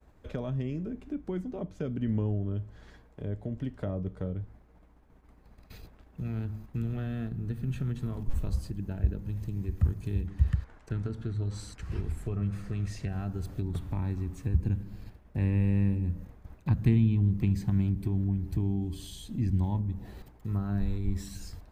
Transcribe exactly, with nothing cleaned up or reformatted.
aquela renda que depois não dá pra você abrir mão, né? É complicado, cara. É, não é, definitivamente não é algo fácil de se lidar e dá pra entender, porque tantas pessoas tipo, foram influenciadas pelos pais, etcétera, é, a terem um pensamento muito snob, mas